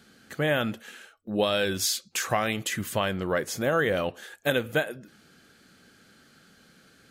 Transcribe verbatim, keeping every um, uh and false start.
Command was trying to find the right scenario, and event.